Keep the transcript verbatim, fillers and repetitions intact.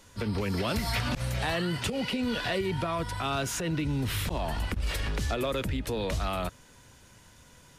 seven point one. And talking about uh, sending far, a lot of people are